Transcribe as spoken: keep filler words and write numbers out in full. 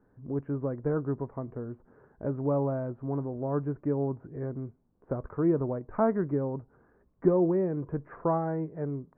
which is like their group of hunters, as well as one of the largest guilds in South Korea, the White Tiger Guild, go in to try and